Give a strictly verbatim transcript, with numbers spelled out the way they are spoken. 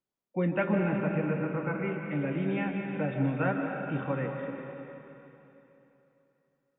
Cuenta con una estación de ferrocarril en la línea Krasnodar-Tijoretsk.